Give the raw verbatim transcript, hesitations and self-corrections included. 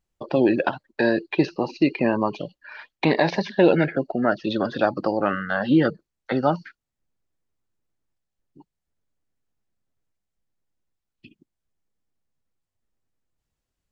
تطور إلى أخذ آه، كيس بلاستيكي من المتجر. لكن هل تعتقد أن الحكومات يجب أن تلعب دورا هي أيضا؟